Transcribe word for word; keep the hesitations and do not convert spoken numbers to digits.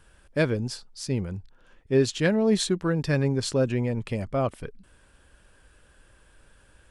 Evans, seaman, is generally superintending the sledging and camp outfit.